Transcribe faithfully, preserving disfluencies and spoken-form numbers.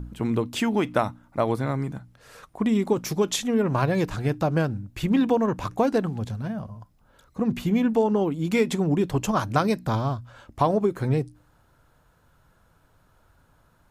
좀 더 키우고 있다라고 생각합니다. 그리고 주거 침해를 만약에 당했다면 비밀번호를 바꿔야 되는 거잖아요. 그럼 비밀번호 이게 지금 우리 도청 안 당했다. 방어복이 굉장히